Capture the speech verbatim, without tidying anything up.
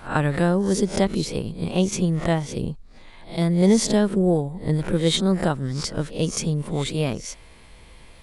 Arago was a deputy in eighteen thirty and Minister of War in the Provisional Government of eighteen forty-eight.